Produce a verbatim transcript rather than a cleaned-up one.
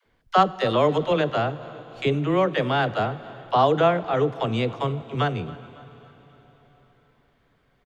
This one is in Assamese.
তাত তেলৰ বটল এটা, সেন্দুৰৰ টেমা এটা, পাউডাৰ আৰু ফণী এখন ইমানেই।